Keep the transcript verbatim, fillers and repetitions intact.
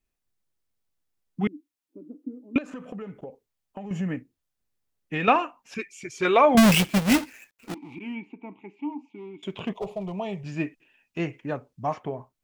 Oui, c'est-à-dire qu'on laisse le problème, quoi, en résumé. Et là, c'est c'est- c'est là où je te dis, j'ai eu cette impression, ce, ce truc au fond de moi, il disait, hé, regarde, barre-toi.